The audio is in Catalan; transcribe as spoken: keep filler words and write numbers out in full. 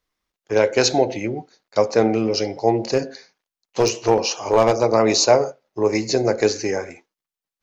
Per aquest motiu, cal tenir-los en compte tots dos a l'hora d'analitzar l'origen d'aquest diari.